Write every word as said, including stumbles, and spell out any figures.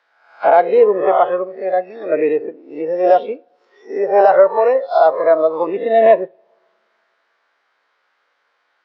রাখ দিয়ে রুম থেকে পাশের রুম থেকে রাখ দিয়ে আমরা বেরিয়ে নিচে চলে আসি। নিচে চলে আসার পরে তারপরে আমরা যখন নিচে নেমে আসি